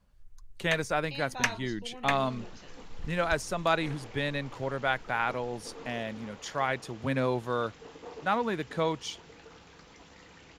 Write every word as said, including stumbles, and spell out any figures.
Candace, I think that's been huge. Um, you know, as somebody who's been in quarterback battles and, you know, tried to win over not only the coach